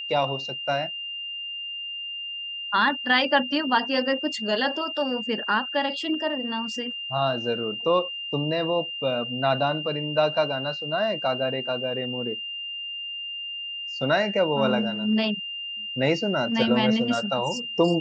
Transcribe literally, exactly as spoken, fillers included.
क्या हो सकता है? हाँ ट्राई करती हूँ, बाकी अगर कुछ गलत हो तो वो फिर आप करेक्शन कर देना उसे। हाँ जरूर। तो तुमने वो प- नादान परिंदा का गाना सुना है, कागारे कागारे मोरे? सुना है क्या वो वाला गाना? हम्म, नहीं। नहीं सुना? नहीं चलो मैं मैंने नहीं सुनाता सुना। हूँ। तुम